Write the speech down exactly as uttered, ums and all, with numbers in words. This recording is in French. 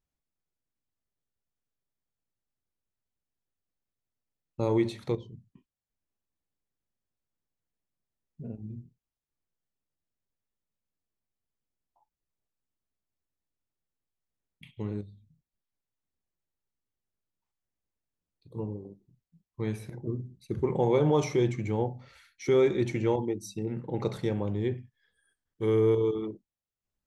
Ah oui, TikTok. Mhm. Ouais, c'est cool. Ouais, c'est cool. C'est cool. En vrai, moi, je suis étudiant. Je suis étudiant en médecine en quatrième année. Euh,